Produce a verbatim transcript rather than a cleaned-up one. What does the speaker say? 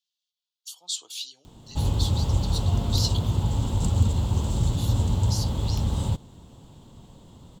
François Fillon défend son stéthoscope au circuit.